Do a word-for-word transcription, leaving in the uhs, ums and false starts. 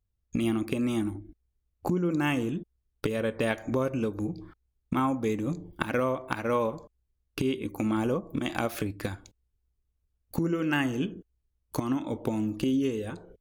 nino ki nino. Kulu Nail pire tek bot lobo ma obedo aro aro ki i kumalo me Afrika. Kulu Nail kono opong ki yeya